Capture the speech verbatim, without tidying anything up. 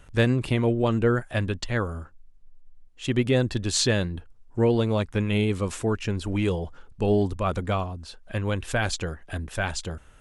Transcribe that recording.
Then came a wonder and a terror. She began to descend, rolling like the nave of Fortune's wheel, bowled by the gods, and went faster and faster.